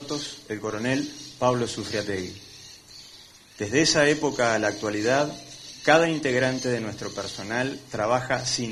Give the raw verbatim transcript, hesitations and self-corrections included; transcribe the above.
el coronel Pablo Sufriategui. Desde esa época a la actualidad, cada integrante de nuestro personal trabaja sin